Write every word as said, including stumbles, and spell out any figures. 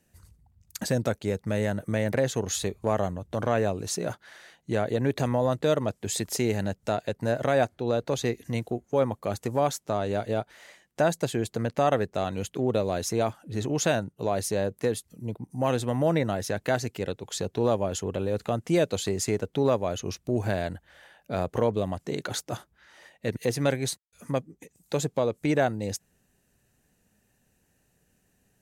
sen takia, että meidän, meidän resurssivarannot on rajallisia. Ja, ja nythän me ollaan törmätty sit siihen, että, että ne rajat tulee tosi niin kuin voimakkaasti vastaan ja, ja tästä syystä me tarvitaan just uudenlaisia, siis useinlaisia ja tietysti niin kuin mahdollisimman moninaisia käsikirjoituksia tulevaisuudelle, jotka on tietoisia siitä tulevaisuuspuheen ää, problematiikasta. Et esimerkiksi mä tosi paljon pidän niistä